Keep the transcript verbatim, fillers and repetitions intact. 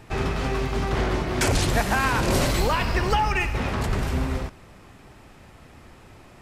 Locked and loaded!